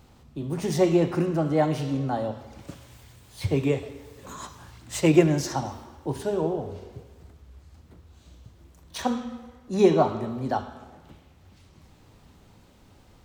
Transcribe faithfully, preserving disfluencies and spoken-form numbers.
이 물질세계에 그런 존재 양식이 있나요? 세계, 세계면 산업. 없어요. 참 이해가 안 됩니다.